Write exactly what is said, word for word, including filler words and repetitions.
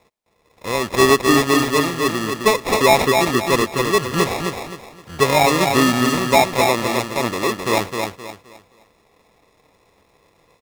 Siyasetin literatüründe bir devamlı bölümünün daha kazanılmaktan dolayı